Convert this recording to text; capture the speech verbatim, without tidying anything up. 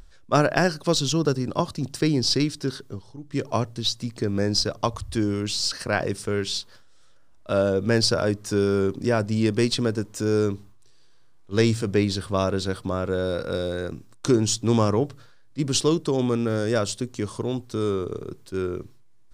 Maar eigenlijk was het zo dat in achttien tweeënzeventig een groepje artistieke mensen, acteurs, schrijvers, uh, mensen uit, uh, ja, die een beetje met het uh, leven bezig waren, zeg maar, uh, uh, kunst, noem maar op. Die besloten om een uh, ja, stukje grond uh, te